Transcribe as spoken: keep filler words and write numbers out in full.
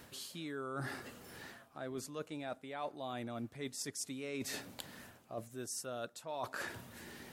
Here, I was looking at the outline on page sixty-eight of this uh, talk,